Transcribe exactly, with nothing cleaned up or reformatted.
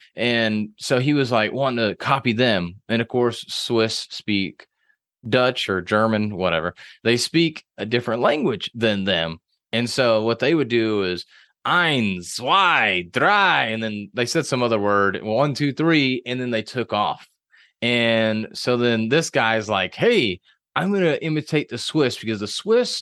And so he was like wanting to copy them. And of course, Swiss speak Dutch or German, whatever. They speak a different language than them. And so what they would do is ein, zwei, drei, and then they said some other word, one, two, three, and then they took off. And so then this guy's like, hey, I'm going to imitate the Swiss because the Swiss